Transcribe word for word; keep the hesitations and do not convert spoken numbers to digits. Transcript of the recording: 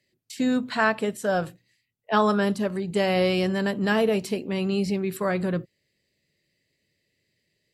two packets of Element every day. And then at night I take magnesium before I go to bed.